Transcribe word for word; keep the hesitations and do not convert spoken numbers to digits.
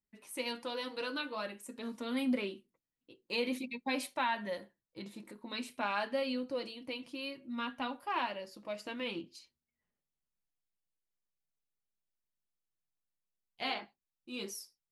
Porque se eu tô lembrando agora que você perguntou, eu lembrei. Ele fica com a espada. Ele fica com uma espada e o tourinho tem que matar o cara, supostamente. É, isso.